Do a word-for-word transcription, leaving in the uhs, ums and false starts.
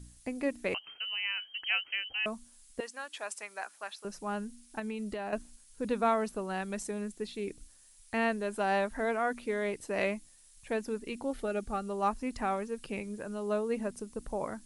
In good faith. There's no trusting that fleshless one, I mean death, who devours the lamb as soon as the sheep, and, as I have heard our curate say, treads with equal foot upon the lofty towers of kings and the lowly huts of the poor.